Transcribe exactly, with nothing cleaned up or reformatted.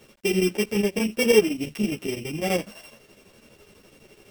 っていうこともコントロールできるけれども、